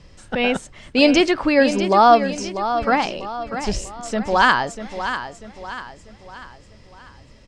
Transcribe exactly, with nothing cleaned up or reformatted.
Space. The indigiqueers the loved, loved prey. Just simple as. Simple as. Simple as. Simple as.